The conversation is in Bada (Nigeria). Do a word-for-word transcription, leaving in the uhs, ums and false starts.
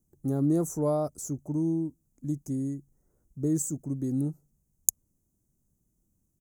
Nyam fua sukuru like bei sukuru benu.